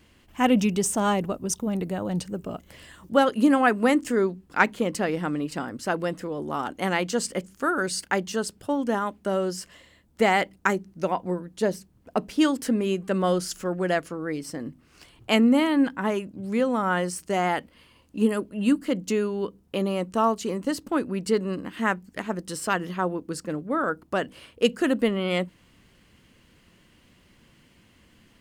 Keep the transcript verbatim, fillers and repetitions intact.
How did you decide what was going to go into the book? Well, you know, I went through, I can't tell you how many times. I went through a lot. And I just, at first, I just pulled out those that I thought were just appealed to me the most for whatever reason. And then I realized that, you know, you could do an anthology. And at this point, we didn't have, have it decided how it was going to work, but it could have been an anthology.